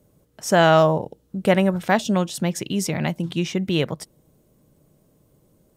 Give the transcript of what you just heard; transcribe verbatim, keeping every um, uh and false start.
So getting a professional just makes it easier, and I think you should be able to.